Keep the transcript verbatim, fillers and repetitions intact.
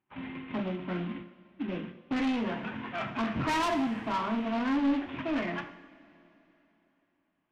coming from me. But anyway, I'm proud of you, Fawn, and I don't care